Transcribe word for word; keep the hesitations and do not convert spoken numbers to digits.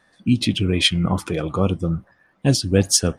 each iteration of the algorithm as red circle